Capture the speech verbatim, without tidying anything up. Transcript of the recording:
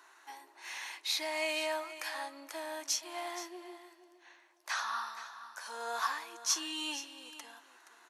谁又看得见？他可还记得